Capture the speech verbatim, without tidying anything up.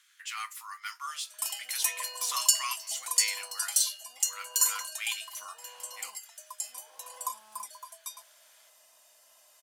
job for our members because we can solve problems with data, whereas we're not, we're not waiting for, you know,